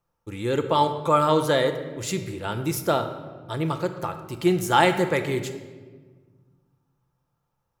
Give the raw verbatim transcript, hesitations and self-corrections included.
Courier पावंक कळाव जायत अशी भिरांत दिसता आनी म्हाका ताकतिकेन जाय तें पॅकेज.